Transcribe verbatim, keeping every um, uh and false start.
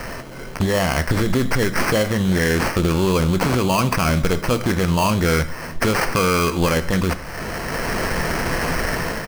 Yeah, because it did take seven years for the ruling, which is a long time, but it took even longer just for what I think was